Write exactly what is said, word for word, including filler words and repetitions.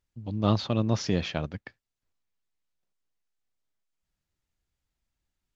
Bundan sonra nasıl yaşardık?